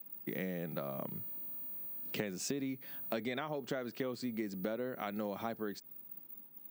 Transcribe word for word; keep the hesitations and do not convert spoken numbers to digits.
and um, Kansas City. Again, I hope Travis Kelce gets better. I know a hyper